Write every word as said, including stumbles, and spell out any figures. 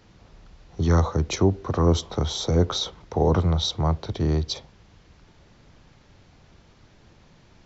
я хочу просто секс порно смотреть